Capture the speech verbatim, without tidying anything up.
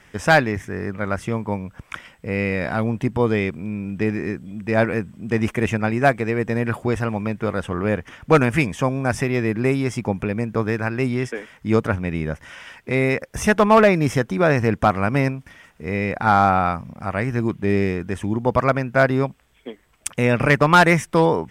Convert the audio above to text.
sales eh, en relación con eh, algún tipo de, de, de, de discrecionalidad que debe tener el juez al momento de resolver. Bueno, en fin, son una serie de leyes y complementos de las leyes sí. y otras medidas. Eh, se ha tomado la iniciativa desde el Parlamento, eh, a, a raíz de, de, de su grupo parlamentario, sí. eh, retomar esto